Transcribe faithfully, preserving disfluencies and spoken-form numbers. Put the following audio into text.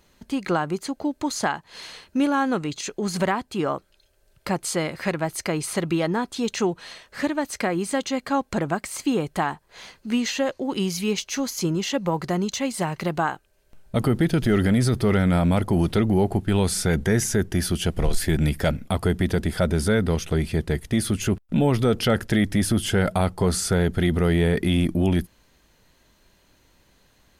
glavicu kupusa. Milanović uzvratio: kad se Hrvatska i Srbija natječu, Hrvatska izađe kao prvak svijeta. Više u izvješću Siniše Bogdanića iz Zagreba. Ako je pitati organizatore, na Markovu trgu okupilo se deset tisuća prosvjednika. Ako je pitati ha de ze, došlo ih je tek tisuću, možda čak tri tisuće ako se pribroje i ulice.